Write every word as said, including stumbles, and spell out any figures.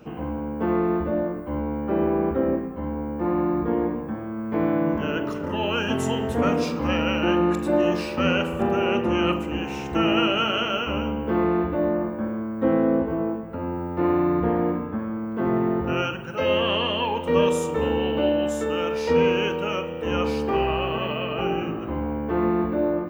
Kreuz und verschränkt die Schäfte der Pflichten. Ergraut das Los, erschüttert der Stein.